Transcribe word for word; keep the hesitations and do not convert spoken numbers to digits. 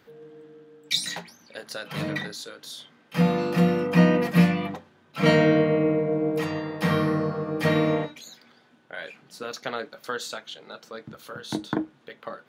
It's at the end of this, so it's. Alright, so that's kind of like the first section. That's like the first big part.